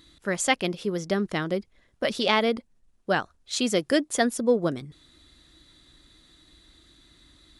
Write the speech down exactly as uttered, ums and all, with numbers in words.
For a second he was dumbfounded, but he added, "Well, she's a good, sensible woman."